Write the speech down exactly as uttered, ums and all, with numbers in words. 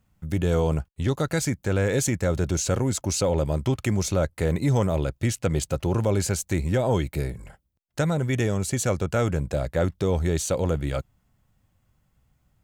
Videoon, joka käsittelee esitäytetyssä ruiskussa olevan tutkimuslääkkeen ihon alle pistämistä turvallisesti ja oikein. Tämän videon sisältö täydentää käyttöohjeissa olevia